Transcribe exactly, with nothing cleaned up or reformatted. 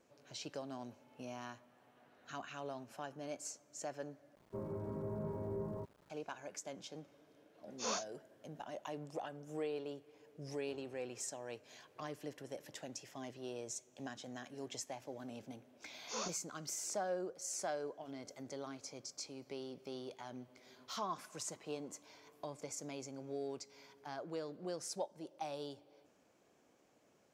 Has she gone on? Yeah. How, how long? Five minutes? Seven? Tell you about her extension? Oh no. I, I, I'm really, really, really sorry. I've lived with it for twenty-five years. Imagine that. You're just there for one evening. Listen, I'm so, so honoured and delighted to be the um, half recipient of this amazing award. Uh, we'll, we'll swap the A